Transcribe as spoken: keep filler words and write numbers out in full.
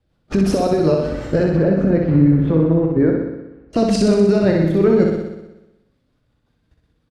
Tüm sağlıyorlar. Benim her seneki gibi bir sorun olmuyor. Satışlarımızda herhangi bir sorun yok.